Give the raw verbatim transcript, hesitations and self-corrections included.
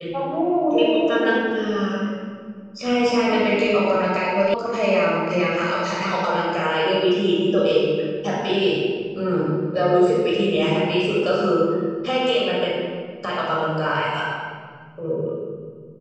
โอ้โหเกมออกกำลังกายใช่ใช่มันเป็นเกมออกกำลังกายเพราะนี่ก็พยายามพยายามหาหาทางออกกำลังกายด้วยวิธีที่ตัวเองแฮปปี้อืมเรารู้สึกวิธีเนี้ยแฮปปี้สุดก็คือให้เกมมันเป็นการออกกำลังกายค่ะเออ